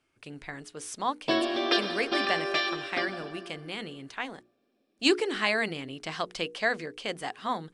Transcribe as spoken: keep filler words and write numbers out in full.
Working parents with small kids can greatly benefit from hiring a weekend nanny in Thailand. You can hire a nanny to help take care of your kids at home